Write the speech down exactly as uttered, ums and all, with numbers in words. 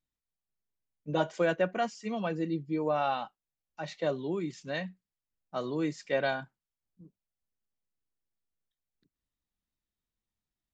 Ainda foi até para cima, mas ele viu a, acho que é a luz, né? A luz que era